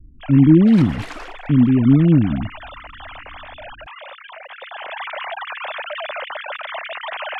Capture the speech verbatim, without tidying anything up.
Indiana, Indian land.